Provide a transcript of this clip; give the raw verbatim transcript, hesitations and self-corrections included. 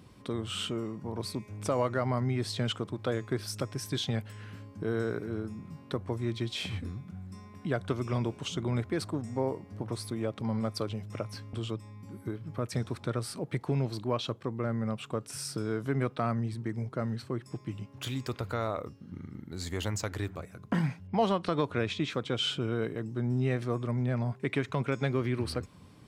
to już po prostu cała gama, mi jest ciężko tutaj jakoś statystycznie to powiedzieć, mhm. jak to wygląda u poszczególnych piesków, bo po prostu ja to mam na co dzień w pracy. Dużo pacjentów teraz, opiekunów zgłasza problemy na przykład z wymiotami, z biegunkami swoich pupili. Czyli to taka zwierzęca grypa jakby. Można to tak określić, chociaż jakby nie wyodrębniono jakiegoś konkretnego wirusa.